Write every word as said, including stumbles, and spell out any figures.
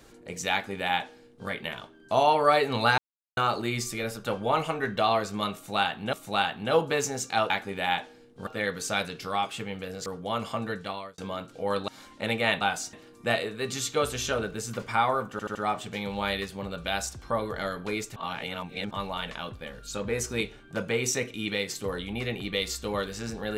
exactly that right now. All right, and last but not least, to get us up to one hundred dollars a month flat, no flat, no business out, exactly that right there, besides a drop shipping business for one hundred dollars a month or less. And again, less. That, that just goes to show that this is the power of drop shipping and why it is one of the best program or ways to uh, you know, online out there. So basically, the basic eBay store. You need an eBay store. This isn't really